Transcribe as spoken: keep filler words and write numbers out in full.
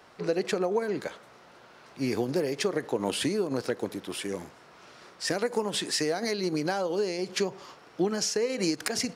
El derecho a la huelga, y es un derecho reconocido en nuestra Constitución. Se han, reconocido, se han eliminado, de hecho, una serie, casi